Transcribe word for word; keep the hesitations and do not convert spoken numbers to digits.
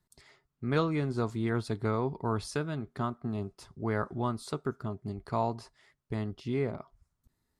Millions of years ago, our seventh continent were one supercontinent called Pangaea.